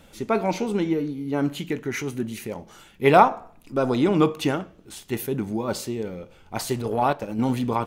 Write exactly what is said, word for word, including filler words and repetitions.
C'est pas grand-chose, mais il y, y a un petit quelque chose de différent. Et là, bah, vous voyez, on obtient cet effet de voix assez, euh, assez droite, non vibratoire.